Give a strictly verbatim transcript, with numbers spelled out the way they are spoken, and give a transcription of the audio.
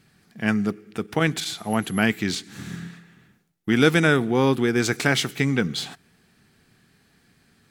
And the, the point I want to make is we live in a world where there's a clash of kingdoms.